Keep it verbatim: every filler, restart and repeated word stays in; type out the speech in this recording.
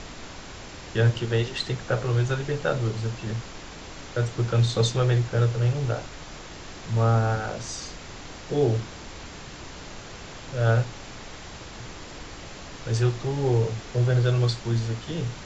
E ano que vem a gente tem que estar pelo menos a Libertadores aqui. Tá disputando só Sul-Americana também não dá. Mas, pô, é, mas eu tô organizando umas coisas aqui.